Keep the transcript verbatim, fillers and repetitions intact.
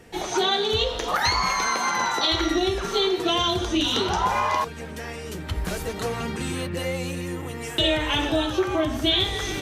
Sully and Winston Balsey. Here I'm going to present